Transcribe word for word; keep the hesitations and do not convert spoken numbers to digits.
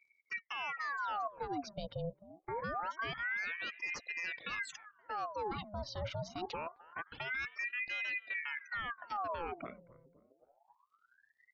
Public speaking. Maple Social Center.